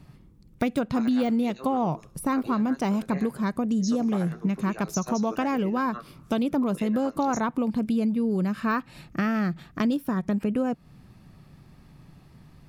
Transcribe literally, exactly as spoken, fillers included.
ไปจดทะเบียนเนี่ยก็สร้างความมั่นใจให้กับลูกค้าก็ดีเยี่ยมเลยนะคะกับสคบก็ได้หรือว่าตอนนี้ตำรวจไซเบอร์ก็รับลงทะเบียนอยู่นะคะอ่าอันนี้ฝากกันไปด้วย